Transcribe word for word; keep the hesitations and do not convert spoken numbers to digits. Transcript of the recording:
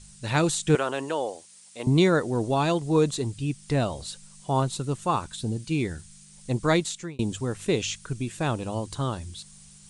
The house stood on a knoll, and near it were wild woods and deep dells, haunts of the fox and the deer, and bright streams where fish could be found at all times.